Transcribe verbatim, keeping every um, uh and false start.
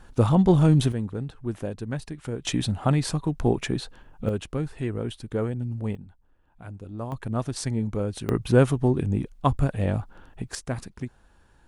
The humble homes of England, with their domestic virtues and honeysuckle porches, urge both heroes to go in and win, and the lark and other singing birds are observable in the upper air, ecstatically